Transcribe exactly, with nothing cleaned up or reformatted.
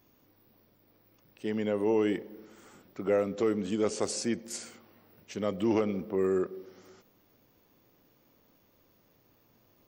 Kemi nevojë të garantojmë gjitha sasitë që na duhen për